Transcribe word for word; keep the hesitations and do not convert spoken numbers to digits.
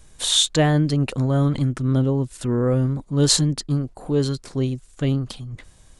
standing alone in the middle of the room, listened inquisitively, thinking.